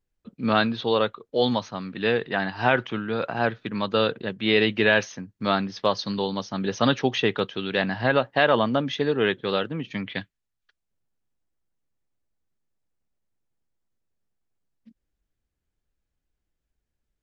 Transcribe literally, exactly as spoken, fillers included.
mühendis olarak olmasan bile yani her türlü her firmada ya bir yere girersin mühendis vasfında olmasan bile sana çok şey katıyordur yani her her alandan bir şeyler öğretiyorlar değil mi çünkü?